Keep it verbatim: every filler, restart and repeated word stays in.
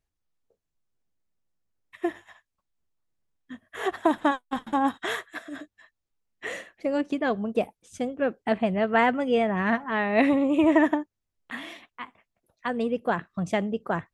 ฉันก็คิดออกเมื่อกี้ฉันแบบแอบเห็นแวบๆเมื่อกี้นะเอออ่ะอันนี้ดีกว่าของฉันดีกว่า